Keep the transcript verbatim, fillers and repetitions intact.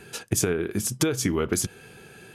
it's a it's a dirty word, but it's